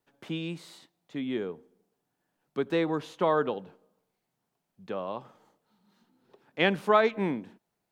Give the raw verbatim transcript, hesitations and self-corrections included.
peace to you. But they were startled, duh, and frightened.